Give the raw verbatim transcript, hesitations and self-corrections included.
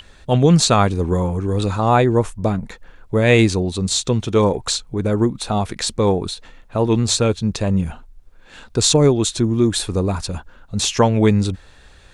On one side of the road rose a high, rough bank, where hazels and stunted oaks, with their roots half exposed, held uncertain tenure. The soil was too loose for the latter, and strong winds